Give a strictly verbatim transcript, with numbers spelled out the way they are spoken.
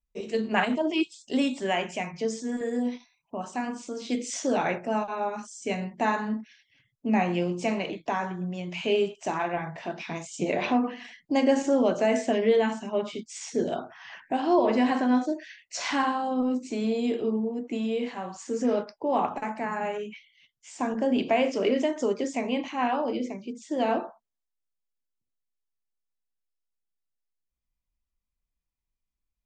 一个拿一个例子例子来讲，就是我上次去吃了一个咸蛋奶油酱的意大利面，配炸软壳螃蟹，然后那个是我在生日那时候去吃的，然后我觉得它真的是超级无敌好吃，所以我过了大概三个礼拜左右这样子，我就想念它，然后我就想去吃哦。